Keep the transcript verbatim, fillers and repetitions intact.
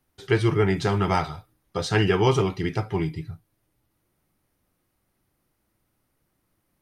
Després organitzà una vaga, passant llavors a l'activitat política.